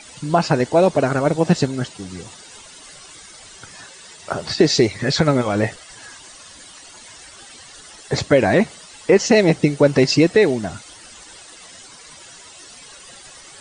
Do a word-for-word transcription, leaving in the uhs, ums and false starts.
más adecuado para grabar voces en un estudio. Sí, sí, eso no me vale. Espera, ¿eh? S M cincuenta y siete una.